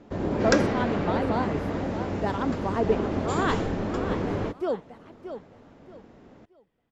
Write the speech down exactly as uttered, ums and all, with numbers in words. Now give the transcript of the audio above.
First time in my life that I'm vibing high. I feel